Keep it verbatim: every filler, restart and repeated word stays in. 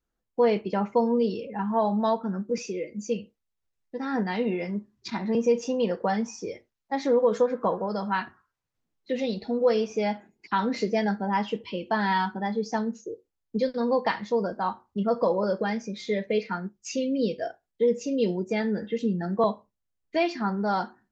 会比较锋利，然后猫可能不喜人性，就它很难与人产生一些亲密的关系。但是如果说是狗狗的话，就是你通过一些长时间的和它去陪伴啊，和它去相处，你就能够感受得到你和狗狗的关系是非常亲密的，就是亲密无间的，就是你能够非常的